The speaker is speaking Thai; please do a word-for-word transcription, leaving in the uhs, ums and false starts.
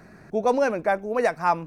กูก็เมื่อยเหมือนกันกูไม่อยากทำ